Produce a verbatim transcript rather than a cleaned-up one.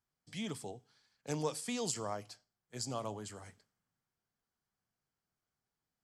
beautiful, and what feels right is not always right.